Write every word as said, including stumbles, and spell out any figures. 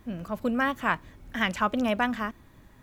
ขอบคุณมากค่ะอาหารเช้าเป็นไงบ้างคะ